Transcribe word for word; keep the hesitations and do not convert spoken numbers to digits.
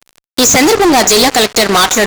ఈ సందర్భంగా జిల్లా కలెక్టర్ మాట్లాడుతూ